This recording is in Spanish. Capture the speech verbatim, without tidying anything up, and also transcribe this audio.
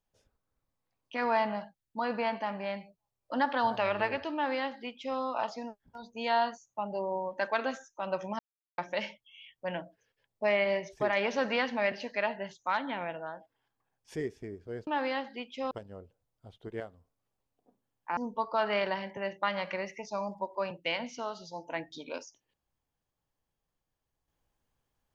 Qué bueno, muy bien también. Una pregunta, Ah, me ¿verdad que alegro. tú me habías dicho hace unos días cuando, ¿te acuerdas cuando fuimos a café? Bueno, pues por Sí, ahí esos días me habías dicho que eras de España, ¿verdad? sí, sí, soy Me habías dicho español, asturiano. un poco de la gente de España, ¿crees que son un poco intensos o son tranquilos?